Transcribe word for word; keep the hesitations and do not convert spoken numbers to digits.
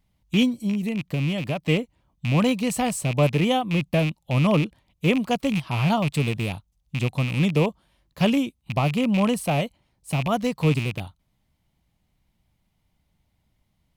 ᱤᱧ ᱤᱧᱨᱮᱱ ᱠᱟᱹᱢᱤᱭᱟᱹ ᱜᱟᱛᱮ ᱢᱚᱬᱮ ᱜᱮᱥᱟᱭ ᱥᱟᱵᱟᱫ ᱨᱮᱭᱟᱜ ᱢᱤᱫᱴᱟᱝ ᱚᱱᱚᱞ ᱮᱢ ᱠᱟᱛᱮᱧ ᱦᱟᱦᱟᱲᱟᱜ ᱦᱚᱪᱚ ᱞᱮᱫᱮᱭᱟ ᱡᱚᱠᱷᱚᱱ ᱩᱱᱤ ᱫᱚ ᱠᱷᱟᱹᱞᱤ ᱵᱟᱜᱮ ᱢᱚᱬᱮ ᱥᱟᱭ ᱥᱟᱵᱟᱫ ᱮ ᱠᱷᱚᱡ ᱞᱮᱫᱟ ᱾